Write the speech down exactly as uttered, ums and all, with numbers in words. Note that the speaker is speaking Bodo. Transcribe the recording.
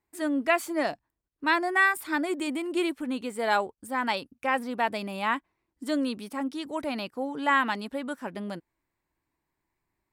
जोंगासिनो मानोना सानै दैदेनगिरिफोरनि गेजेराव जानाय गाज्रि बादायनाया जोंनि बिथांखि गथायनायखौ लामानिफ्राय बोखारदोंमोन।